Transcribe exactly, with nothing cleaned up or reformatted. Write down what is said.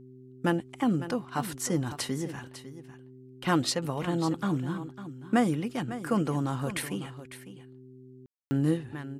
men ändå haft sina tvivel. Kanske var det någon annan. Möjligen kunde hon ha hört fel. Nu